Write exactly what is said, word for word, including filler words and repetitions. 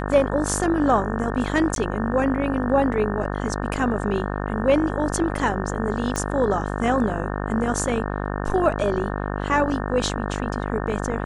Then all summer long they'll be hunting and wondering and wondering what has become of me, and when the autumn comes and the leaves fall off, they'll know, and they'll say, 'Poor Ellie, how we wish we treated her better,